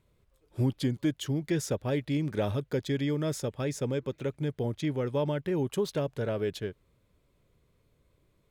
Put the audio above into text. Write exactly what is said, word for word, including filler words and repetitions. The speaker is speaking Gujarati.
હું ચિંતિત છું કે સફાઈ ટીમ ગ્રાહક કચેરીઓના સફાઈ સમયપત્રકને પહોંચી વળવા માટે ઓછો સ્ટાફ ધરાવે છે.